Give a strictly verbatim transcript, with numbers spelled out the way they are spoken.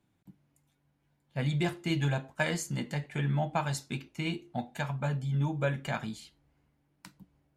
La liberté de la presse n'est actuellement pas respectée en Kabardino-Balkarie.